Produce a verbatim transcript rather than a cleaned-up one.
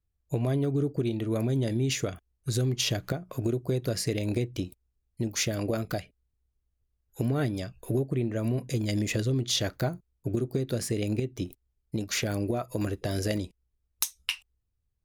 Omwanya ogurikurindirwamu enyamaishwa z'omu kishaka ogurikwetwa Serengeti nigushangwa nkahe? Omwanya ogw'okurindiramu enyamaishwa z'omu kishaka ogurikwetwa Serengeti nigushangwa omuri Tanzania.